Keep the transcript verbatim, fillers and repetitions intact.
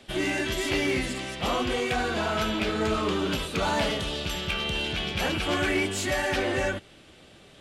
Few trees only along the road of flight, and for each and every